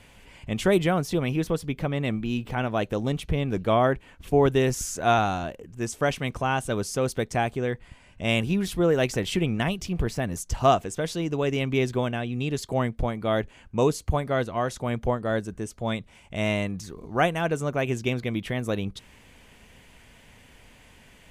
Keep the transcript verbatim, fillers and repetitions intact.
And Tre Jones, too, I mean, he was supposed to be come in and be kind of like the linchpin, the guard for this uh, this freshman class that was so spectacular. And he was really, like I said, shooting nineteen percent is tough, especially the way the N B A is going now. You need a scoring point guard. Most point guards are scoring point guards at this point. And right now it doesn't look like his game is going to be translating.